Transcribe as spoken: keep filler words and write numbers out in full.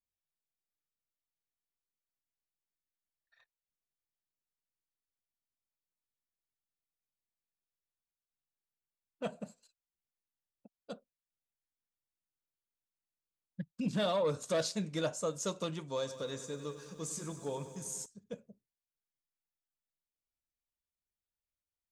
Não, eu tô achando engraçado seu tom de voz, parecendo o Ciro Gomes.